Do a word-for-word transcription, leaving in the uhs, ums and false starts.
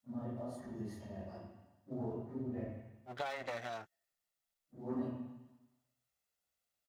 हमारे पास टूरिस्ट है भाई, वो टूर गाइड गाइड है। हाँ वो नहीं,